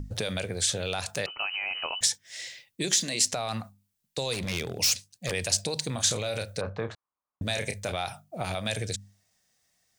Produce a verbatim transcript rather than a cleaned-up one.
työmerkitykselle lähtee. Yksi niistä on toimijuus. Eli tässä tutkimuksessa on löydetty, että yksi merkittävä äh, merkitys